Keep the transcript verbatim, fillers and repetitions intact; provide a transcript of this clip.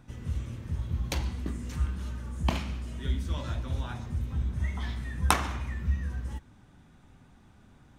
Yo, you saw that, don't lie.